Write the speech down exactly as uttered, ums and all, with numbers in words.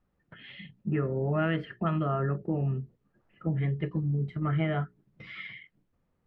Yo a veces cuando hablo con, con gente con mucha más edad,